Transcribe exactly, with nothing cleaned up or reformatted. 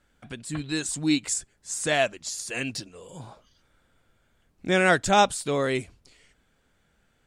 Happened to this week's Savage Sentinel. And in our top story,